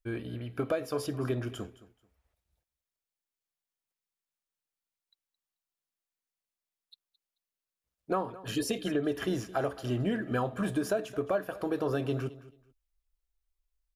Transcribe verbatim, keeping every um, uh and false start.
Euh, il, il peut pas être sensible au genjutsu. Non, je sais qu'il le maîtrise alors qu'il est nul, mais en plus de ça, tu peux pas le faire tomber dans un genjutsu.